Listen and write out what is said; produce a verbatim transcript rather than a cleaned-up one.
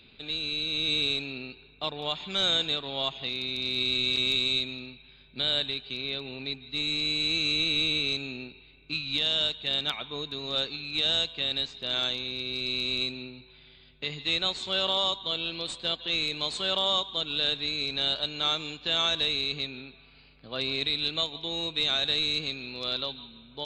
الرحمن الرحيم مالك يوم الدين إياك نعبد وإياك نستعين اهدنا الصراط المستقيم صراط الذين أنعمت عليهم غير المغضوب عليهم ولا الضالين